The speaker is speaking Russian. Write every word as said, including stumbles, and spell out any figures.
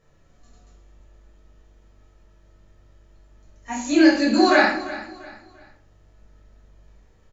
Афина, ты дура!